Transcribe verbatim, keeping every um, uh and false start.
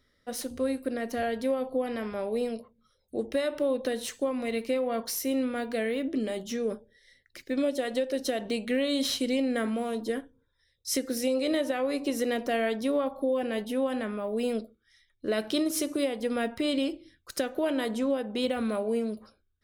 Asubuhi kunatarajiwa kuwa na mawingu. Upepo utachukua mwelekeo wa kusini magharibi na jua. Kipimo cha joto cha digrii ishirini na moja. Siku zingine za wiki zinatarajiwa kuwa na jua na mawingu, lakini siku ya Jumapili kutakuwa na jua bila mawingu.